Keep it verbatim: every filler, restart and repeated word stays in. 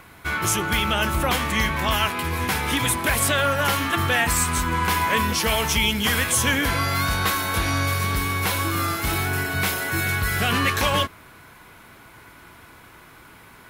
was a wee man from View Park. He was better than the best, and Georgie knew it too. And they called